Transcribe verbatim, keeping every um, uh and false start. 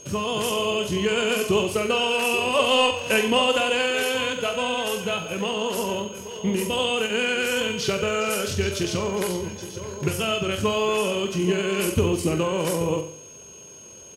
خاجی تو سلام ای مادر دوازده امام، میبار امشبش که چشام به قبر خاکی تو سلام.